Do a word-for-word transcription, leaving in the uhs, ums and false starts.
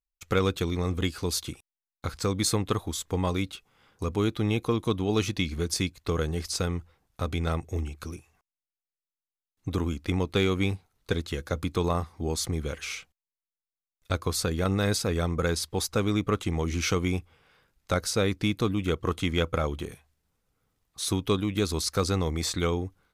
preleteli len v rýchlosti. A chcel by som trochu spomaliť, lebo je tu niekoľko dôležitých vecí, ktoré nechcem, aby nám unikli. druhý Timotejovi, tretia kapitola, ôsmy verš. Ako sa Jannes a Jambres postavili proti Mojžišovi, tak sa aj títo ľudia protivia pravde. Sú to ľudia so skazenou mysľou,